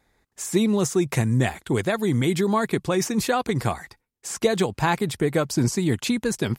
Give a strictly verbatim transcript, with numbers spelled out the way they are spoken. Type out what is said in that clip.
Seamlessly connect with every major marketplace and shopping cart. Schedule package pickups and see your cheapest and